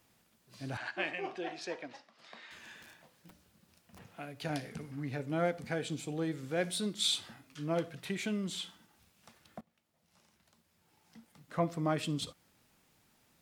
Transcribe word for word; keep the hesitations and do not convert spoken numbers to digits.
in, in thirty seconds. Okay, we have no applications for leave of absence, no petitions, confirmations